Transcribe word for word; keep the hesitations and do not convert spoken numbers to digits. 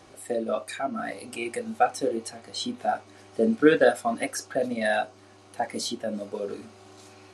verlor Kamei gegen Wataru Takeshita, den Bruder von Ex-Premier Takeshita Noboru.